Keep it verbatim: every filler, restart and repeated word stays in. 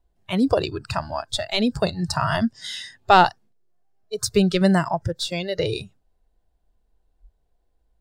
anybody would come watch at any point in time, but it's been given that opportunity.